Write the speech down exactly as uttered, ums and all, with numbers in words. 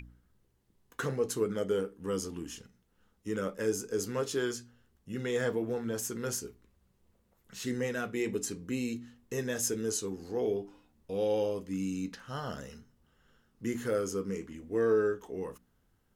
come up to another resolution. You know, as as much as you may have a woman that's submissive, she may not be able to be in that submissive role all the time because of maybe work or